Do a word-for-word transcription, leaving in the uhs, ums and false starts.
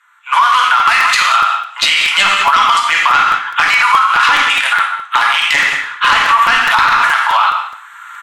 ᱱᱚᱣᱟ ᱫᱚ ᱱᱟᱯᱟᱭ ᱵᱩᱡᱷᱟᱹᱜᱼᱟ ᱡᱮ ᱤᱧᱟᱹᱜ ᱯᱚᱨᱟᱢᱚᱥ ᱯᱮᱯᱟᱨ ᱟᱹᱰᱤ ᱞᱚᱜᱚᱱ ᱞᱟᱦᱟ ᱤᱫᱤ ᱠᱟᱱᱟ ᱟᱨ ᱤᱧ ᱴᱷᱮᱱ ᱦᱟᱭ ᱯᱨᱚᱯᱷᱟइल ᱜᱟᱦᱟᱠ ᱢᱮᱱᱟᱜ ᱠᱚᱣᱟ।